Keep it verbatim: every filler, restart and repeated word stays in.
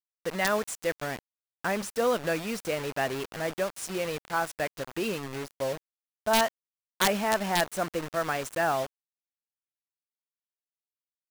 But now it's different. I'm still of no use to anybody, and I don't see any prospect of being useful, but I have had something for myself.